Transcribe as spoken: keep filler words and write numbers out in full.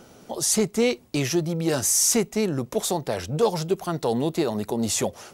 C'était, et je dis bien c'était, le pourcentage d'orge de printemps noté dans des conditions